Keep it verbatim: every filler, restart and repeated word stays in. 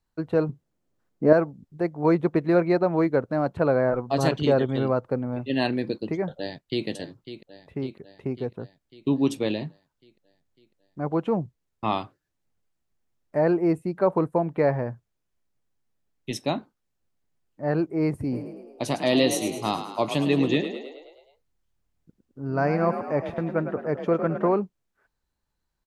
चल चल यार। देख वही जो पिछली बार किया था वही करते हैं, अच्छा लगा यार अच्छा भारत की ठीक है आर्मी चल। में बात करने में। इंडियन आर्मी पे कुछ ठीक है। पता है, ठीक है चल। ठीक है ठीक है चल। तू पूछ पहले। मैं पूछूं। हाँ। एल ए सी का फुल फॉर्म क्या है? किसका? एल ए सी। अच्छा एल एस सी, हाँ ऑप्शन दे मुझे। Line of action control, actual control,